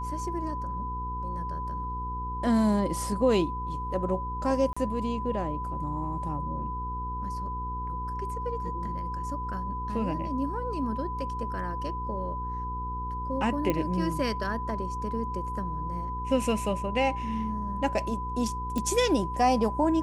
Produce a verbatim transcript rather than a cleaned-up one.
久しぶりだったの？みんなと会ったの？うん、すごい多分ろっかげつぶりぐらいかな、多分。まあ、そろっかげつぶりだったらあれか、そっか、あれだね、日本に戻ってきてから結構高校の同級生と会ったりしてるって言ってたもんね。そうそうそうそうで、うん、なんかいいいちねんにいっかい旅行に